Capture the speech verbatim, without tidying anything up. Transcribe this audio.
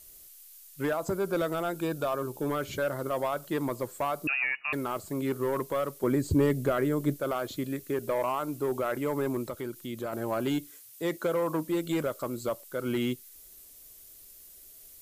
रियासत तेलंगाना के दारुल हुकूमत शहर हैदराबाद के मज़फ़्फ़ात में नारसिंगी रोड पर पुलिस ने गाड़ियों की तलाशी के दौरान दो गाड़ियों में मुंतकिल की जाने वाली एक करोड़ रुपये की रकम जब्त कर ली।